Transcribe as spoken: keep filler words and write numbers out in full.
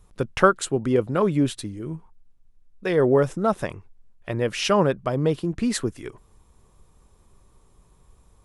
The Turks will be of no use to you. They are worth nothing, and have shown it by making peace with you.